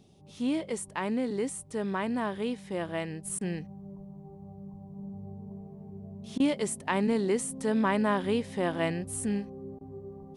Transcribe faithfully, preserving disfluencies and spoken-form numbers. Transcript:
Hier ist eine Liste meiner Referenzen. Hier ist eine Liste meiner Referenzen.